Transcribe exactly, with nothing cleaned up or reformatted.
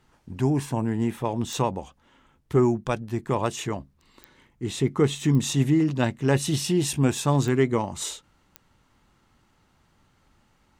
d'où son uniforme sobre, peu ou pas de décoration, et ses costumes civils d'un classicisme sans élégance.